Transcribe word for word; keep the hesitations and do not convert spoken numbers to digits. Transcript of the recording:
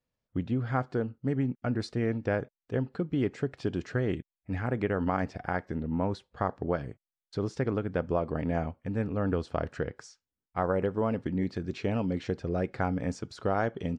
We do have to maybe understand that there could be a trick to the trade and how to get our mind to act in the most proper way. So let's take a look at that blog right now and then learn those five tricks. All right, everyone, if you're new to the channel, make sure to like, comment, and subscribe. And